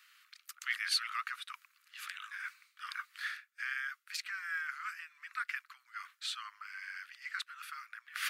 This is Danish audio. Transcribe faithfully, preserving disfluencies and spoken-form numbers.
Hvilket jeg selvfølgelig godt kan forstå. I forælder. Ja, ja. Øh, vi skal høre en mindre kendt komiker, som øh, vi ikke har spillet før, nemlig